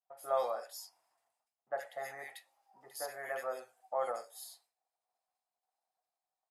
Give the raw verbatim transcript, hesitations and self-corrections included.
flowers that emit disagreeable odors.